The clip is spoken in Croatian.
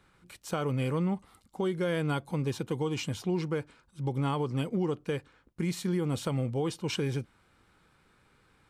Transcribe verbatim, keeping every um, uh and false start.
caru Neronu, koji ga je nakon desetogodišnje službe zbog navodne urote prisilio na samoubojstvo šezdeset